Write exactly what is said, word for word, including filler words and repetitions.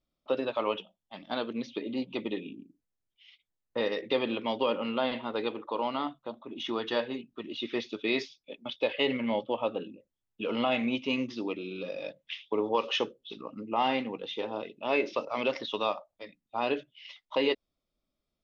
حط ايدك على الوجه. يعني انا بالنسبه لي قبل ال... آه، قبل موضوع الاونلاين هذا، قبل كورونا كان كل شيء وجاهي، كل شيء فيس تو فيس، مرتاحين من موضوع هذا ال- الاونلاين ميتينجز وال والورك شوب الاونلاين والاشياء هاي هاي ص- عملت لي صداع، يعني عارف. تخيل